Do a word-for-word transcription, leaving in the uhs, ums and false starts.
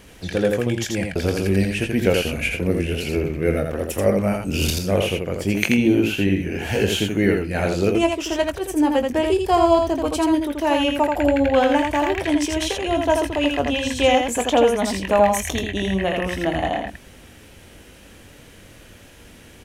telefonicznie. Zatrudniłem się Peterson, jeszcze mówię, że zrobiona platforma, znoszę patyki już i szykuję gniazdo. Jak już elektrycy nawet byli, to te bociany tutaj wokół latały, kręciły się i od razu po ich odjeździe zaczęły znosić gąski i inne różne